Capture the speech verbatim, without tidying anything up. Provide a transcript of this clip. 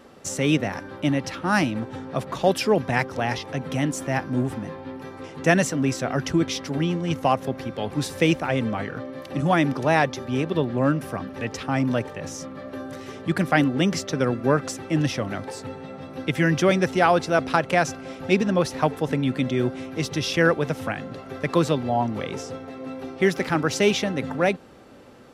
say that in a time of cultural backlash against that movement. Dennis and Lisa are two extremely thoughtful people whose faith I admire and who I am glad to be able to learn from at a time like this. You can find links to their works in the show notes. If you're enjoying the Theology Lab podcast, maybe the most helpful thing you can do is to share it with a friend. That goes a long ways. Here's the conversation that Greg